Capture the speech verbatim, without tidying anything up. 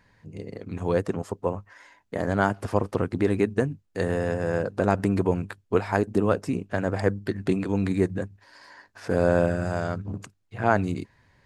آه، من هواياتي المفضلة. يعني أنا قعدت فترة كبيرة جدا أه بلعب بينج بونج، ولحد دلوقتي أنا بحب البينج بونج جدا. ف يعني